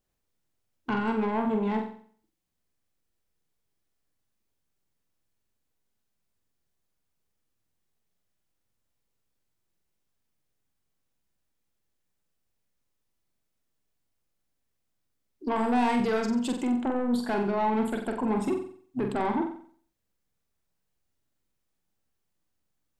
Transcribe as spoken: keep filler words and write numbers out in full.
Ah, no, genial. Hola, ¿y llevas mucho tiempo buscando a una oferta como así de trabajo?